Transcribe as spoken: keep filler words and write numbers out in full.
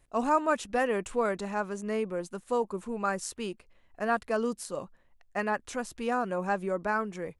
Oh, how much better 'twere to have as neighbours the folk of whom I speak, and at Galuzzo, and at Trespiano have your boundary,